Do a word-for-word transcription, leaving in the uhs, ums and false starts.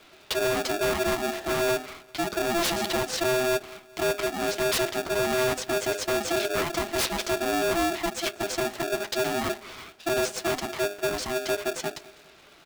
Die Situation der Gemeinschaft der Corona zwanzig zwanzig weiter verschlechtert um neunundvierzig Prozent verurteilt. Jedes zweite Krankenhaus hat Defizit.